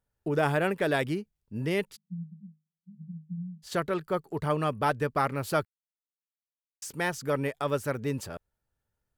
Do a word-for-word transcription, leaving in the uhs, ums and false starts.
उदाहरणका लागि, नेट सटलकक उठाउन बाध्य पार्न सक्छ, स्म्यास गर्ने अवसर दिन्छ।